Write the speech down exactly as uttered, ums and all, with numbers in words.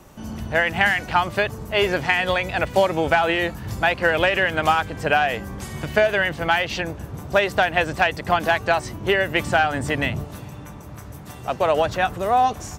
Her inherent comfort, ease of handling and affordable value make her a leader in the market today. For further information, please don't hesitate to contact us here at Vic Sale in Sydney. I've got to watch out for the rocks.